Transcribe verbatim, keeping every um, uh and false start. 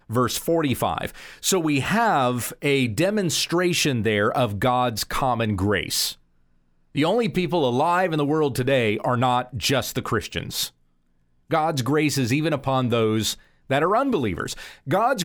verse forty-five. So we have a demonstration there of God's common grace. The only people alive in the world today are not just the Christians. God's grace is even upon those that are unbelievers. God's